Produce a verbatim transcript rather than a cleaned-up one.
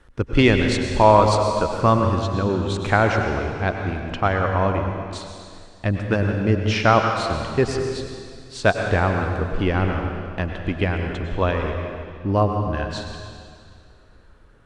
The pianist paused to thumb his nose casually at the entire audience, and then amid shouts and hisses, sat down at the piano and began to play Love Nest.